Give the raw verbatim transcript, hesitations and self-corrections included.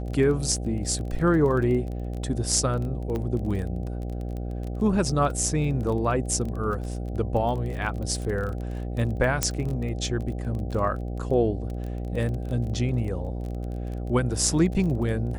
gives the superiority to the sun over the wind. Who has not seen the lightsome earth, the balmy atmosphere, and basking nature become dark, cold, and ungenial, when the sleeping wind